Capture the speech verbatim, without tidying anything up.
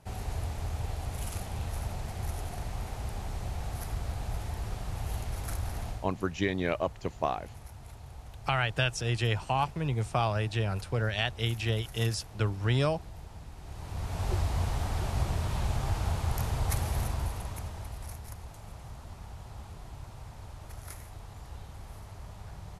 On Virginia, up to five. All right, that's A J Hoffman. You can follow A J on Twitter at A J is the real.